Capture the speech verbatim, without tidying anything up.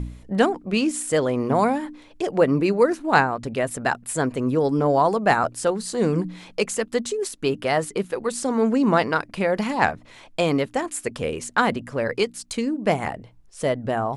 Don't be silly, Nora. It wouldn't be worthwhile to guess about something you'll know all about so soon, except that you speak as if it were someone we might not care to have. And if that's the case, I declare it's too bad," said Belle.